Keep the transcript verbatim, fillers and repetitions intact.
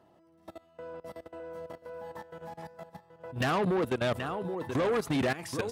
Now more than ever, now more than growers need access